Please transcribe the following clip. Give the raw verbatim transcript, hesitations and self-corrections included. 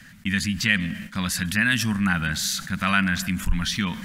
i desitgem que les setzenes Jornades Catalanes d'Informació